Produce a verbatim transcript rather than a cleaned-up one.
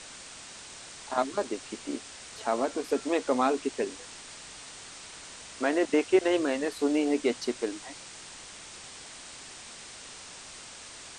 छावा देखी थी? छावा तो सच में कमाल की फिल्म है। मैंने देखी नहीं, मैंने सुनी है कि अच्छी फिल्म है।